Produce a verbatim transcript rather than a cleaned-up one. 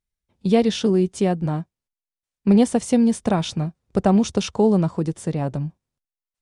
Я решила идти одна. Мне совсем не страшно, потому что школа находится рядом.